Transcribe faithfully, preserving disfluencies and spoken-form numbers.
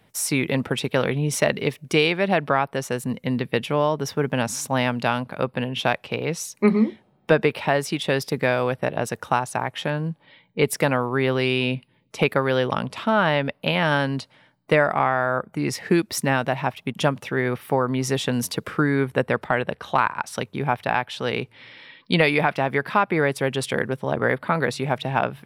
suit in particular. And he said, if David had brought this as an individual, this would have been a slam dunk, open and shut case. Mm-hmm. But because he chose to go with it as a class action, it's going to really take a really long time. And there are these hoops now that have to be jumped through for musicians to prove that they're part of the class. Like you have to actually, you know, you have to have your copyrights registered with the Library of Congress. You have to have